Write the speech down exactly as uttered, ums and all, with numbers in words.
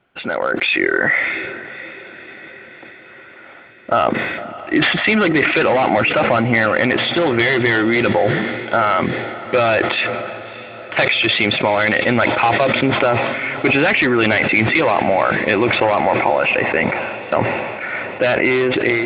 this networks here. Um, it seems like they fit a lot more stuff on here, and it's still very, very readable. Um, but text just seems smaller, and, and like pop-ups and stuff, which is actually really nice. You can see a lot more. It looks a lot more polished, I think. So that is a